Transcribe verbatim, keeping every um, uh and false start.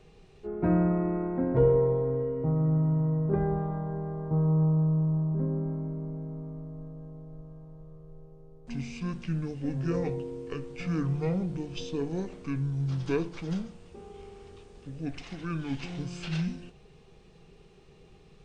Tous ceux qui nous regardent actuellement doivent savoir que nous nous battons pour retrouver notre fille.